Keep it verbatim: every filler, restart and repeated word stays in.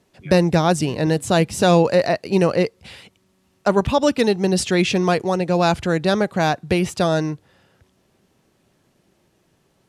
Benghazi. And it's like, so, uh, you know, it, a Republican administration might want to go after a Democrat based on